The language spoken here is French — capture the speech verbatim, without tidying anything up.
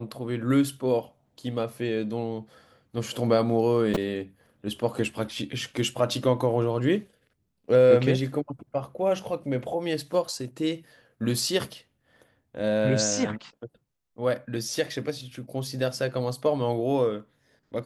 trouver le sport qui m'a fait, dont, dont je suis tombé amoureux et le sport que je pratique, que je pratique encore aujourd'hui. Euh, mais Ok. j'ai commencé par quoi? Je crois que mes premiers sports, c'était le cirque. Le Euh, cirque. ouais, le cirque, je sais pas si tu considères ça comme un sport, mais en gros, euh, bah,